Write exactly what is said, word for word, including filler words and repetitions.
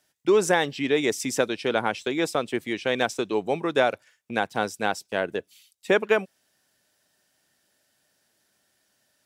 دو زنجیره سیصد و چهل و هشت تایی سانتریفیوژهای نسل دوم رو در نطنز نصب کرده. طبق